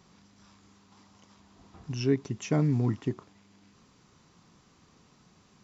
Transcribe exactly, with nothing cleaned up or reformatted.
джеки чан мультик